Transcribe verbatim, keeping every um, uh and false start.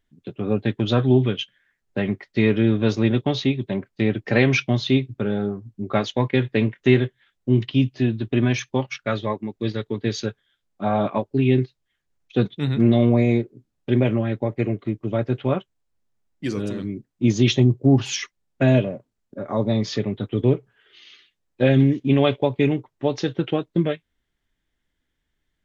O tatuador tem que usar luvas, tem que ter vaselina consigo, tem que ter cremes consigo para um caso qualquer, tem que ter um kit de primeiros socorros caso alguma coisa aconteça a- ao cliente. Portanto, Uhum. não é, primeiro, não é qualquer um que, que vai tatuar. Exatamente. Um, existem cursos para alguém ser um tatuador, um, e não é qualquer um que pode ser tatuado também.